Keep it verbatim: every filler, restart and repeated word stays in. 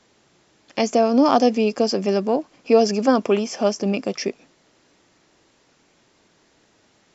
as there were no other vehicles available he was given a police hearse to make a trip